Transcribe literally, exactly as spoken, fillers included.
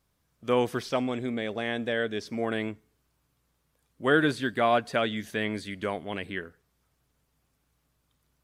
Though for someone who may land there this morning, where does your God tell you things you don't want to hear?